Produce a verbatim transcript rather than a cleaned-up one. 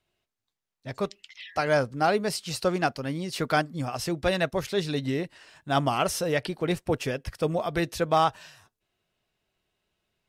Jako takhle, nalíme si čistou vína, to není nic šokantního. Asi úplně nepošleš lidi na Mars, jakýkoliv počet, k tomu, aby třeba